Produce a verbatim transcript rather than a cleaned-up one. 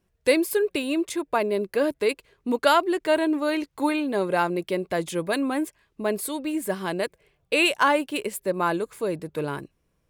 تٔمۍ سُنٛد ٹیم چھُ پننٮ۪ن قحطٕکۍ مُقابلہٕ کرن وٲلۍ کُلۍ نوٚوراونہٕ کٮ۪ن تجربن منٛز منصوٗبی ذہانت اے آیی کہِ استعمالُک فٲیدٕ تُلان۔